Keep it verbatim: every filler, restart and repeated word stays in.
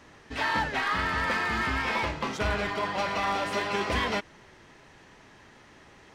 Je ne comprends pas ce que tu me